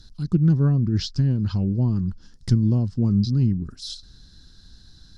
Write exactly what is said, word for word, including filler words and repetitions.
I could never understand how one can love one's neighbors.